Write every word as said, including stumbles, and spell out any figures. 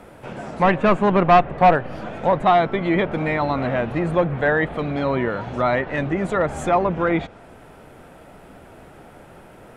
Marty, tell us a little bit about the putter. Well, Ty, I think you hit the nail on the head. These look very familiar, right? And these are a celebration